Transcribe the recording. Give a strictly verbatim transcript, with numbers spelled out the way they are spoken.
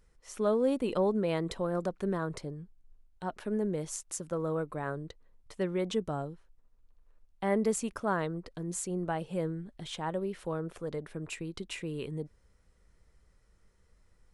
Slowly the old man toiled up the mountain, up from the mists of the lower ground to the ridge above, and as he climbed, unseen by him, a shadowy form flitted from tree to tree in the